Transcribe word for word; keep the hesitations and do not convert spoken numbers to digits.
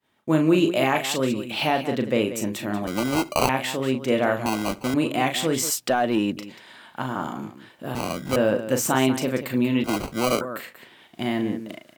when we actually had the debates internally, when we actually did our homework, when we actually studied um, uh, the the scientific community work and